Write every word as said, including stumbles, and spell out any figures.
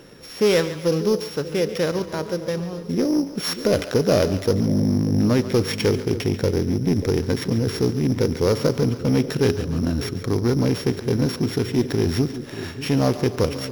fie vândut, să fie cerut atât de mult? Eu sper că da, adică noi toți cei care iubim pe Enescu ne servim pentru asta, pentru că noi credem în Enescu. Problema este că Enescu să fie crezut și în alte părți.